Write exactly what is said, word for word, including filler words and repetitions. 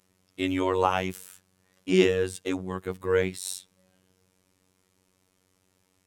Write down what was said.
in your life is a work of grace.